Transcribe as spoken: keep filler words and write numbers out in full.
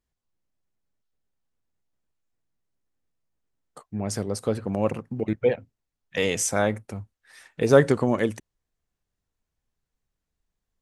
Cómo hacer las cosas, cómo vol- volver. Exacto. Exacto, como el